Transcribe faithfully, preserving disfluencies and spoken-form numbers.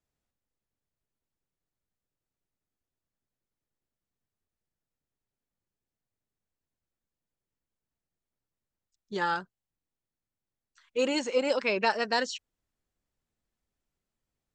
Yeah. It is, it is okay, that that, that is